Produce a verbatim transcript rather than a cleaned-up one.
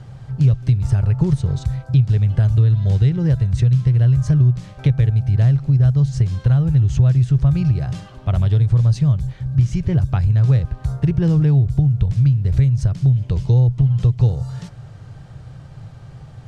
y optimizar recursos, implementando el modelo de atención integral en salud que permitirá el cuidado centrado en el usuario y su familia. Para mayor información, visite la página web doble u doble u doble u punto mindefensa punto co punto co.